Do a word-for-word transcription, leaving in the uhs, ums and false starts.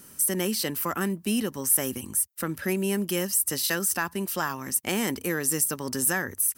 Destination for unbeatable savings, from premium gifts to show-stopping flowers and irresistible desserts.